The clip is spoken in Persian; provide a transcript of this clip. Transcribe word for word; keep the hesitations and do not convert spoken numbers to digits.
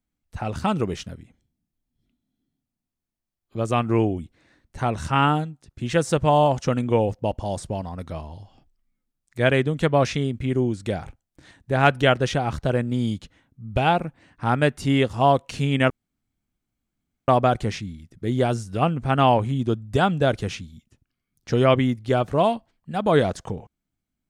تلخند رو بشنویم. و زان روی تلخند پیش از سپاه چون این گفت با پاسبانان گاه. گر ایدون که باشیم پیروزگر، دهد گردش اختر نیک بر. همه تیغ ها کینه را برکشید، به یزدان پناهید و دم در کشید. چو یابید گو را نباید کشت،